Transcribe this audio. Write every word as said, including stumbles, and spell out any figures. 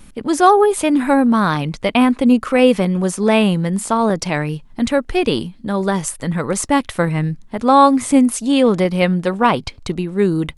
It was always in her mind that Anthony Craven was lame and solitary, and her pity, no less than her respect for him, had long since yielded him the right to be rude.